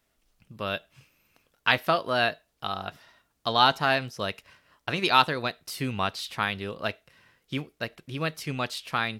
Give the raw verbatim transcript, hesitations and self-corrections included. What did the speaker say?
But I felt that uh, a lot of times, like I think the author went too much trying to like he like he went too much trying